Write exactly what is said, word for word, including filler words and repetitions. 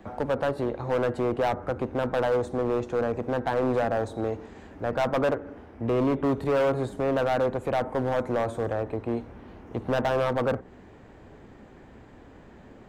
आपको पता चाहिए होना चाहिए कि आपका कितना पढ़ाई उसमें वेस्ट हो रहा है, कितना टाइम जा रहा है उसमें। लाइक आप अगर डेली टू थ्री आवर्स उसमें लगा रहे हो तो फिर आपको बहुत लॉस हो रहा है, क्योंकि इतना टाइम आप अगर